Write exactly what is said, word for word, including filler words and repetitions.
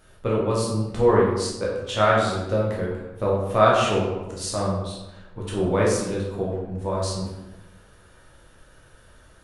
But it was notorious that the charges of Dunkirk fell far short of the sums which were wasted at court in Weissenfels.